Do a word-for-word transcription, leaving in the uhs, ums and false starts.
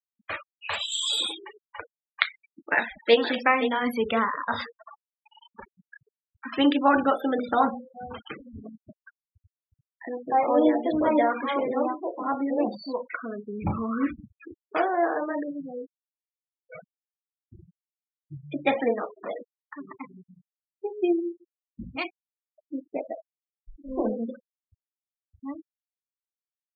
I think it's very nice again. I think you've already got some of this on. Oh yeah, just put down for sure. What have you missed? What colour do you want? Oh, I remember the name. It's definitely not blue. Okay. Let's get it.